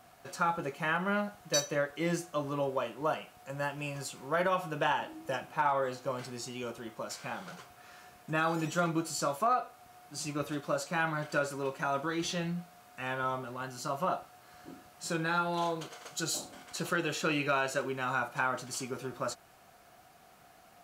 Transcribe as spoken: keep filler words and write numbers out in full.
the top of the camera that there is a little white light, and that means right off the bat that power is going to the Z Go three Plus camera. Now when the drone boots itself up, the Z Go three Plus camera does a little calibration and um, it lines itself up. So now um, just to further show you guys that we now have power to the Z Go three Plus.